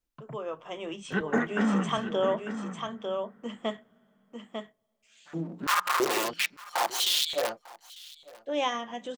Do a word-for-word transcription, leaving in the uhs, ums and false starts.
如果有朋友一起，我们就一起唱歌哦，就一起唱歌哦。对呀、啊，他就